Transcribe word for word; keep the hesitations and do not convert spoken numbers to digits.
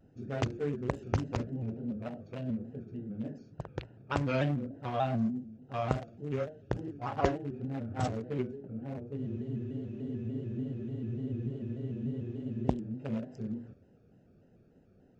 We've got a free list of these, I think within about ten or fifteen minutes. I'm going, um, uh, we are, I want to know how it is and how it is connecting.